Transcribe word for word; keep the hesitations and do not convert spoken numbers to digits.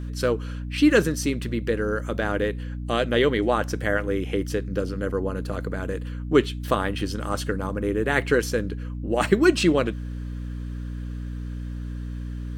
So she doesn't seem to be bitter about it. Uh, Naomi Watts apparently hates it and doesn't ever want to talk about it, which, fine, she's an Oscar-nominated actress, and why would she want to...